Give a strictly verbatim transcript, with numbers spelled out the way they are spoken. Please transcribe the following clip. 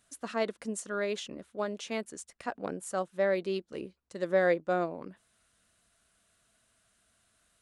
It's the height of consideration if one chances to cut oneself very deeply, to the very bone.